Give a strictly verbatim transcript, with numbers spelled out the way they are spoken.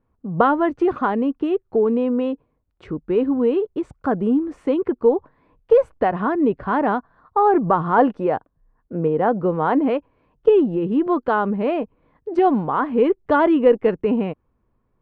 باورچی خانے کے کونے میں چھپے ہوئے اس قدیم سنک کو کس طرح نکھارا اور بحال کیا! میرا گمان ہے کہ یہی وہ کام ہے جو ماہر کاریگر کرتے ہیں۔